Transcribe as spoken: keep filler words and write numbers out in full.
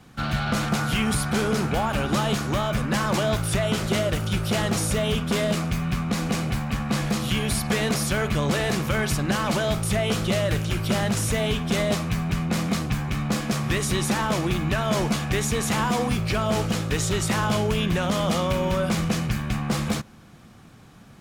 You spoon water like love and I will take it if you can sake it. You spin circle in verse and I will take it if you can sake it. This is how we know, this is how we go, this is how we know.